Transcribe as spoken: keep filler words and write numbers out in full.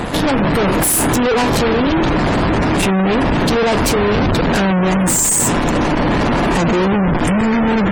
like books. Do you like to read? Do you read? Do you like to read? Oh, yes. I do.